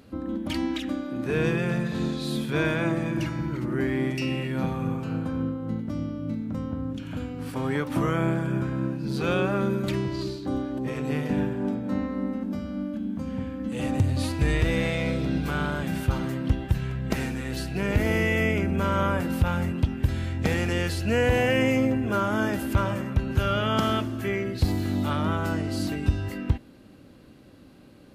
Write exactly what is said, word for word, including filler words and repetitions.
This very hour, for your presence in here, in His name I find, in His name I find, in His name I find the peace I seek.